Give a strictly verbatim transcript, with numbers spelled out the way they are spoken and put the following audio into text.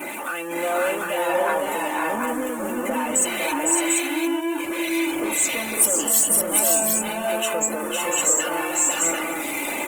I know that you guys hate it. It's been so